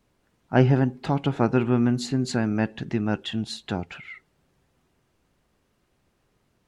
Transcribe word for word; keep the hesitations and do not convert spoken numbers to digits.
I haven't thought of other women since I met the merchant's daughter.